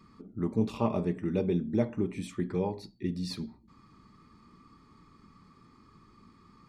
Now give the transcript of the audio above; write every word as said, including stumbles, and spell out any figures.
Le contrat avec le label Black Lotus Records est dissous.